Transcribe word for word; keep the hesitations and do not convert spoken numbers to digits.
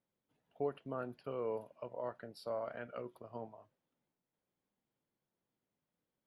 Portmanteau of Arkansas and Oklahoma.